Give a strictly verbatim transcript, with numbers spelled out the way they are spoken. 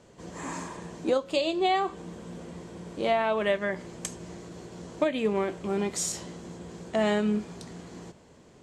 You okay now? Yeah, whatever. What do you want, Lennox? Um...